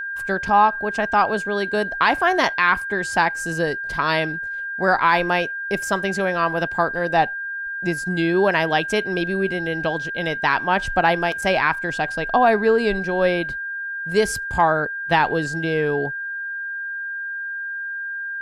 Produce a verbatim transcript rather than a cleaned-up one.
after talk, which I thought was really good. I find that after sex is a time where I might, if something's going on with a partner that is new and I liked it and maybe we didn't indulge in it that much, but I might say after sex, like, oh, I really enjoyed this part that was new.